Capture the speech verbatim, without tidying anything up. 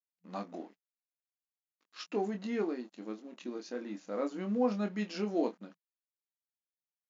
ногой. «Что вы делаете?» – возмутилась Алиса. «Разве можно бить животных?»